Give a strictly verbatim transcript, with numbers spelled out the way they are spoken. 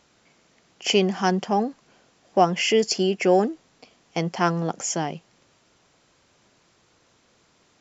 Chin Harn Tong Huang Shiqi Joan and Tan Lark Sye